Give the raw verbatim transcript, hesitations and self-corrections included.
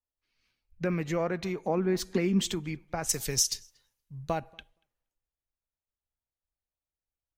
The majority always claims to be pacifist, but